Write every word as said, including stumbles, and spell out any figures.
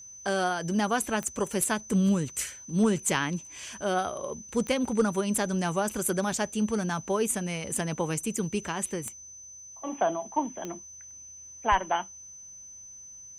Dumneavoastră ați profesat mult, mulți ani. Putem cu bunăvoința dumneavoastră să dăm așa timpul înapoi, să ne, să ne povestiți un pic astăzi? Cum să nu, cum să nu? Clar, da.